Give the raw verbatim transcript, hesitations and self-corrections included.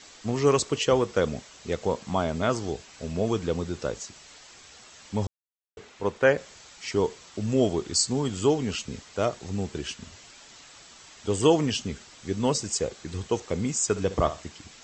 Ми вже розпочали тему, яка має назву «Умови для медитації». Ми говорили про те, що умови існують зовнішні та внутрішні. До зовнішніх відноситься підготовка місця для практики,